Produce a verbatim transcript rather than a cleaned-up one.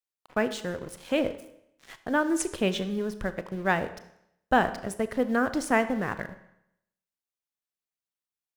quite sure it was his, and on this occasion he was perfectly right. But as they could not decide the matter,